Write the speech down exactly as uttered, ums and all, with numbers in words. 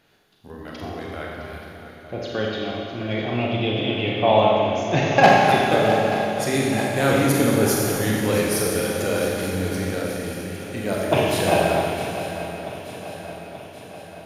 Remember way back then. That's great to know. I'm gonna, I'm gonna have to give Andy a call after this. See, now he's gonna listen to replays so that uh, he knows he got the, he got the good shout out.